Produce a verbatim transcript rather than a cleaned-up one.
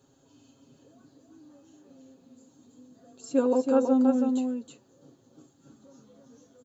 всеволод казанович